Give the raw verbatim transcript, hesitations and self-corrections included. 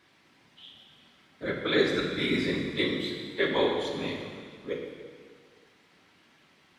Replace the T's in Tim's above name with